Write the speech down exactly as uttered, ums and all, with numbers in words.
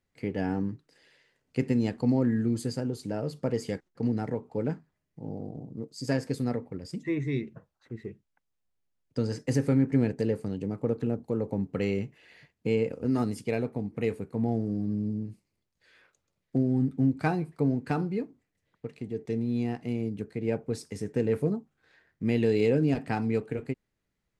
que era, que tenía como luces a los lados, parecía como una rocola, o si sabes qué es una rocola, ¿sí? Sí, sí, sí, sí. Entonces, ese fue mi primer teléfono. Yo me acuerdo que lo, lo compré, eh, no, ni siquiera lo compré, fue como un, un, un can- como un cambio, porque yo tenía, eh, yo quería pues ese teléfono, me lo dieron y a cambio creo que